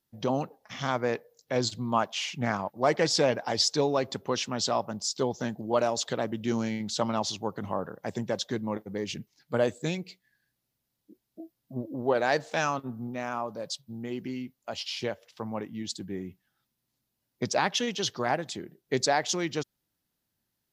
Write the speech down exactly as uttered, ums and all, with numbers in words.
don't have it as much now. Like I said, I still like to push myself and still think, what else could I be doing? Someone else is working harder. I think that's good motivation. But I think what I've found now that's maybe a shift from what it used to be, it's actually just gratitude. It's actually just